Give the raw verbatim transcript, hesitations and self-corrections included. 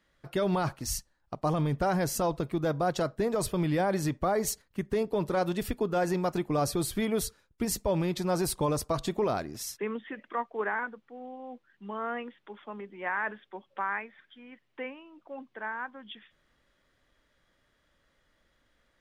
Raquel Marques. A parlamentar ressalta que o debate atende aos familiares e pais que têm encontrado dificuldades em matricular seus filhos, principalmente nas escolas particulares. Temos sido procurados por mães, por familiares, por pais que têm encontrado dificuldades